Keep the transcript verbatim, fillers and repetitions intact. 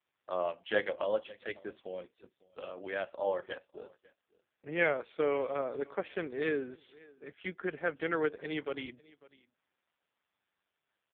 Um, Jacob, I'll let you take this one since uh, we asked all our guests this. Yeah, so uh, the question is, if you could have dinner with anybody